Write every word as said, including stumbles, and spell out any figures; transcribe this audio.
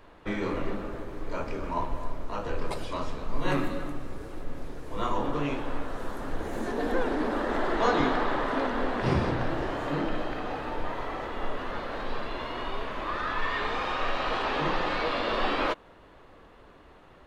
いうような楽曲もあったりとかしますけどね、もうなんか本当に何